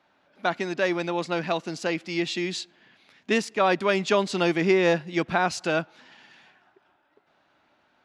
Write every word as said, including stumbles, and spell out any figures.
back in the day when there was no health and safety issues. This guy, Dwayne Johnson over here, your pastor,